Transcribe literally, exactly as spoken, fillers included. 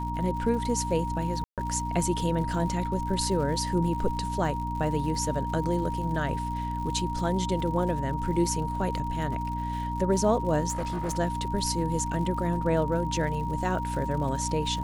and had proved his faith by his works, as he came in contact with pursuers whom he put to flight by the use of an ugly-looking knife, which he plunged into one of them, producing quite a panic. The result was that he was left to pursue his Underground Railroad journey without further molestation.